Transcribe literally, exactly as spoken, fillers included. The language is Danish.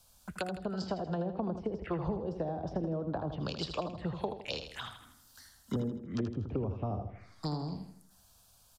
gør sådan så, at når jeg kommer til at skrive H S R, så laver den det automatisk om til H A. Men hvis du skriver har, mm.